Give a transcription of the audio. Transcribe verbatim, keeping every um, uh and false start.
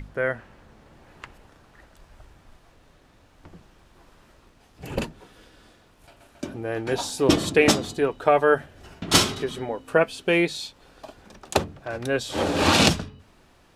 there. And then this little stainless steel cover gives you more prep space. And this